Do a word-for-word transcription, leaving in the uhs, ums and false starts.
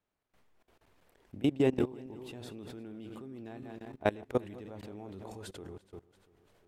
Bibbiano obtient son autonomie communale à l'époque du département de Crostolo.